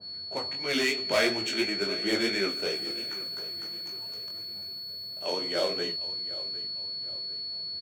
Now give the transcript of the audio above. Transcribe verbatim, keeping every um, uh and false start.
ಕೊಟ್ಟ ಮೇಲೆ ಈಗ ಬಾಯಿ ಮುಚ್ಚಿಕೊಂಡು ಇದನ್ನು ಬೇರೆ ಹೇಳ್ತಾ ಇದ್ದೀನಿ. ಅವ್ರಿಗೆ ಯಾವ